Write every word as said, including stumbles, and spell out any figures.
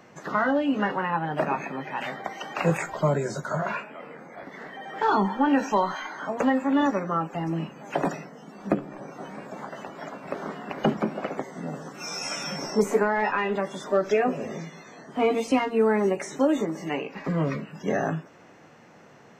Carly, you might want to have another doctor look at her. It's Claudia Zaccara. Oh, wonderful. A woman from another mob family. Miss Zaccara, I'm Doctor Scorpio. Mm. I understand you were in an explosion tonight. Mm, yeah.